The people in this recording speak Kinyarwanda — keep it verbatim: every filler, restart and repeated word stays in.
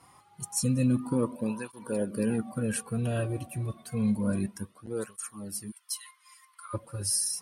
Ikindi ni uko hakunze kugaragara ikoreshwa nabi ry'umutungo wa Leta kubera ubushobozi buke bw'abakozi.